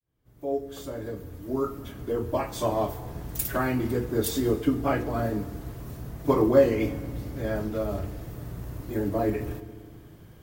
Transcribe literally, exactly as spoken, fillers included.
Folks that have worked their butts off trying to get this C O two pipeline put away, and uh, you're invited.